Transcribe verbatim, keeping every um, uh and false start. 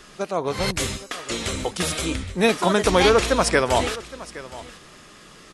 方はご存知、お気づきね、コメントもいろいろ来てますけども、